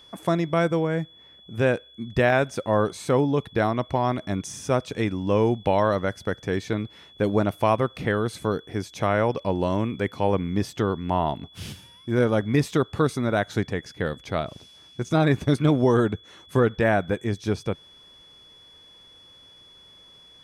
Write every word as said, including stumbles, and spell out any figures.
funny, by the way, that dads are so looked down upon and such a low bar of expectation that when a father cares for his child alone, they call him Mister Mom. They're like Mister Person that actually takes care of child. It's not. There's no word for a dad that is just a